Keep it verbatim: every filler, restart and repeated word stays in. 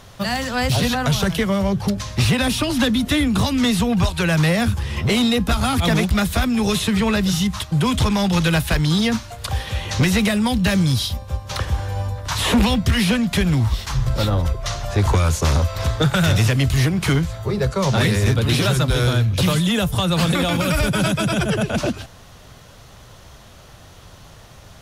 Ouais, à, à chaque erreur un coup. J'ai la chance d'habiter une grande maison au bord de la mer et il n'est pas rare ah qu'avec bon ma femme nous recevions la visite d'autres membres de la famille, mais également d'amis, souvent plus jeunes que nous. Ah non. C'est quoi ça? C'est des amis plus jeunes qu'eux. Oui d'accord. Ah mais oui, c'est pas dégueulasse après quand même. Attends, lis la phrase avant de lire.